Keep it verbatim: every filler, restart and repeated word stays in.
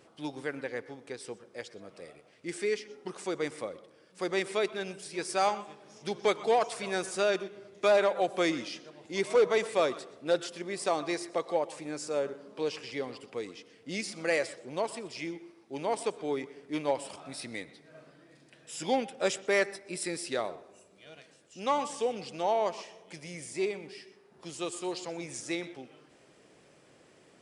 pelo Governo da República sobre esta matéria. E fez porque foi bem feito. Foi bem feito na negociação do pacote financeiro para o país. E foi bem feito na distribuição desse pacote financeiro pelas regiões do país. E isso merece o nosso elogio, o nosso apoio e o nosso reconhecimento. Segundo aspecto essencial. Não somos nós que dizemos que os Açores são um exemplo